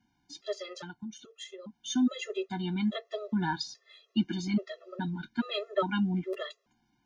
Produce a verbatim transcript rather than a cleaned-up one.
presents a la construcció són majoritàriament rectangulars i presenten un emmarcament d'obra motllurat.